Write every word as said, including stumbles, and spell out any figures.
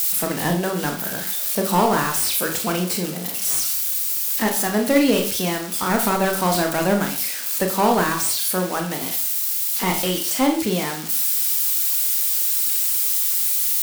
from an unknown number. The call lasts for twenty-two minutes. At seven thirty-eight p.m., our father calls our brother Mike. The call lasts for one minute. At eight ten p.m.,